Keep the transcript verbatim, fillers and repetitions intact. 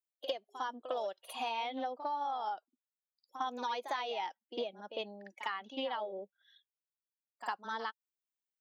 เก็บความโกรธแค้นแล้วก็ความน้อยใจอ่ะเปลี่ยนมาเป็นการที่เรากลับมารัก